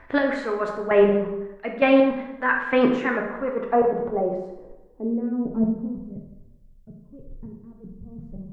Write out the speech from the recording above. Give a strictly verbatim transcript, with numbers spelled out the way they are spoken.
Closer was the wailing. Again that faint tremor quivered over the place, and now I caught it, a quick and avid pulsing.